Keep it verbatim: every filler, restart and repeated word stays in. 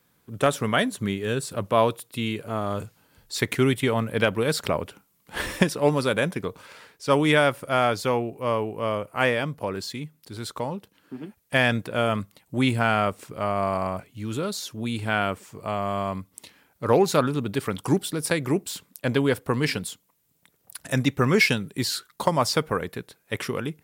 that reminds me is about the uh, security on A W S Cloud. It's almost identical. So we have uh, so uh, uh, I A M policy, this is called. Mm-hmm. And um, we have uh, users, we have um, roles are a little bit different. Groups, let's say groups, and then we have permissions. And the permission is comma separated, actually.